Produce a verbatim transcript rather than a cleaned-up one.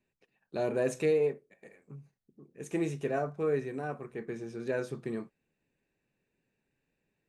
La verdad es que eh, es que ni siquiera puedo decir nada porque pues eso ya es su opinión